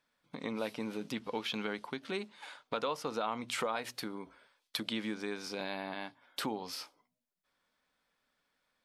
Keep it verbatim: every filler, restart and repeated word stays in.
in like in the deep ocean very quickly. But also the army tries to to give you these uh, tools.